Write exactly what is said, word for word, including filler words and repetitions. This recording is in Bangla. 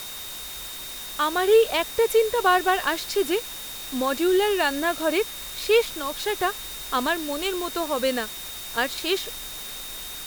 আমার এই একটা চিন্তা বারবার আসছে যে মডিউলার রান্নাঘরের শেষ নকশাটা আমার মনের মতো হবে না আর শেষ